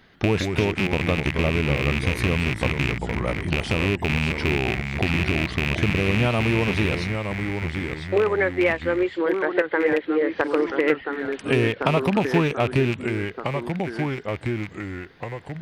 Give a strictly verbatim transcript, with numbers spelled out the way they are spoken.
puesto importante clave la organización del Partido Popular. Y la saludo con mucho, con mucho gusto. Como siempre, doña Ana, muy buenos días. Doña Ana, muy buenos días. Muy buenos días, lo mismo, el placer también es mío estar con ustedes. Eh, Ana, ¿cómo fue aquel, eh, Ana, cómo fue aquel, eh, Ana, ¿cómo